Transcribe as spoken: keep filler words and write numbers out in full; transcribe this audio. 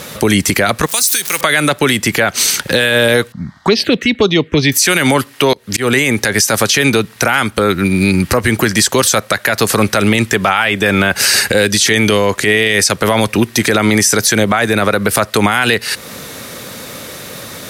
politica. A proposito di propaganda politica, eh, questo tipo di opposizione molto violenta che sta facendo Trump, mh, proprio in quel discorso ha attaccato frontalmente Biden, eh, dicendo che sapevamo tutti che l'amministrazione Biden avrebbe fatto male.